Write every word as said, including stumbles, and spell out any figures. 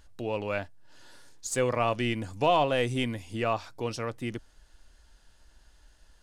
puolue seuraaviin vaaleihin ja konservatiivi